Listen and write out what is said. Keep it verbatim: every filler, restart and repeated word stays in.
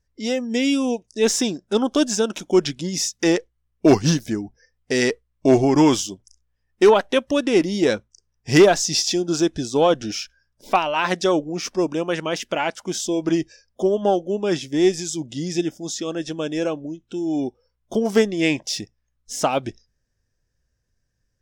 E é meio... assim, eu não tô dizendo que Code Geass é horrível, é horroroso. Eu até poderia, reassistindo os episódios, falar de alguns problemas mais práticos sobre como algumas vezes o Geass ele funciona de maneira muito conveniente, sabe?